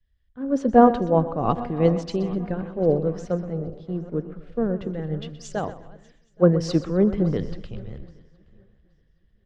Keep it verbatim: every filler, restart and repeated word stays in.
I was about to walk off, convinced he had got hold of something that he would prefer to manage himself, when the superintendent came in.